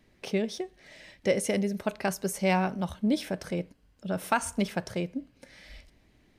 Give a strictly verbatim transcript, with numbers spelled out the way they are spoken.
Kirche. Der ist ja in diesem Podcast bisher noch nicht vertreten oder fast nicht vertreten.